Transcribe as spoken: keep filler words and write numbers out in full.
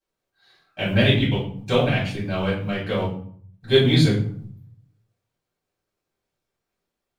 And many people don't actually know it, might go, "Good music."